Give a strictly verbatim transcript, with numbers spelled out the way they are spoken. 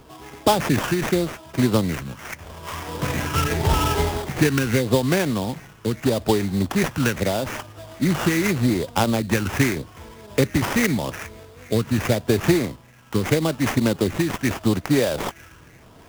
πάσης φύσεως κλειδονισμός. Και με δεδομένο ότι από ελληνικής πλευράς είχε ήδη αναγγελθεί επισήμως ότι θα τεθεί το θέμα της συμμετοχής της Τουρκίας